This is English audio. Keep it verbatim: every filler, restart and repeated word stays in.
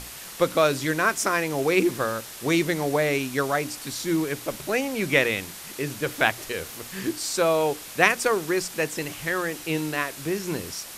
because you're not signing a waiver, waiving away your rights to sue if the plane you get in is defective. So that's a risk that's inherent in that business.